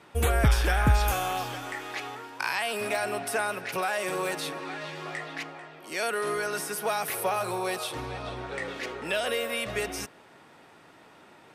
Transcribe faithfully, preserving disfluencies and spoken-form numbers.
Watch out, I ain't got no time to play with you. You're the realest, that's why I fuck with you. None of these bitches